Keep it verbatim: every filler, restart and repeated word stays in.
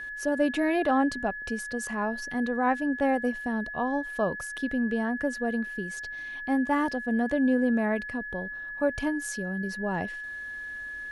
So they journeyed on to Baptista's house, and arriving there they found all folks keeping Bianca's wedding feast, and that of another newly married couple, Hortensio and his wife.